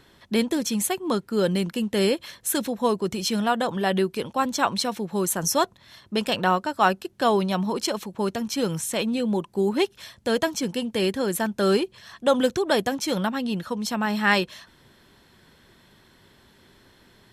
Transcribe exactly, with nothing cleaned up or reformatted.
Đến từ chính sách mở cửa nền kinh tế, sự phục hồi của thị trường lao động là điều kiện quan trọng cho phục hồi sản xuất. Bên cạnh đó, các gói kích cầu nhằm hỗ trợ phục hồi tăng trưởng sẽ như một cú hích tới tăng trưởng kinh tế thời gian tới, động lực thúc đẩy tăng trưởng năm hai nghìn không trăm hai mươi hai.